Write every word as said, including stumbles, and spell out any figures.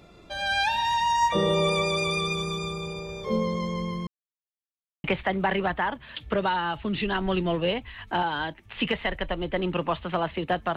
Aquest any va arribar tard, però va funcionar molt i molt bé. Uh, sí que és cert que també tenim propostes a la ciutat per